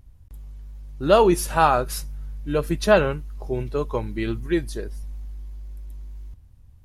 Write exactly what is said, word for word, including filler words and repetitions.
Louis Hawks lo ficharon junto con Bill Bridges.